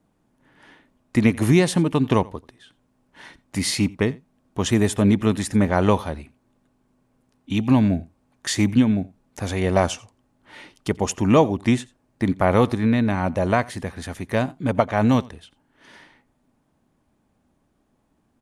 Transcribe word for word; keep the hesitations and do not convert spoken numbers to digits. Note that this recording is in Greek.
Την εκβίασε με τον τρόπο της. Της είπε πως είδε στον ύπνο της τη μεγαλόχαρη. «Ύπνο μου, ξύπνιο μου, θα σε γελάσω». Και πως του λόγου της την παρότρινε να ανταλλάξει τα χρυσαφικά με μπακανότες.